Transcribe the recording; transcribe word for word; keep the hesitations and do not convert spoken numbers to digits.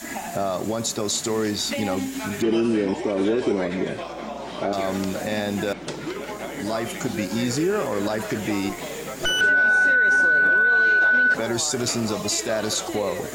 uh, once those stories, you know, get in there and start working on you. Um, and uh, life could be easier, or life could be seriously, really, I mean, better citizens of the status quo.